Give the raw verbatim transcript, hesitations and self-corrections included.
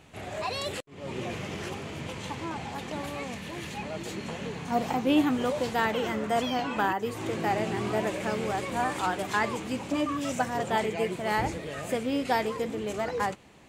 और अभी हम लोग की गाड़ी अंदर है, बारिश के कारण अंदर रखा हुआ था। और आज जितने भी बाहर गाड़ी दिख रहा है सभी गाड़ी के डिलीवर आज